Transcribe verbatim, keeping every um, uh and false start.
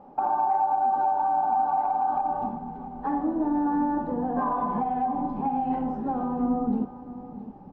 Another head hangs lonely.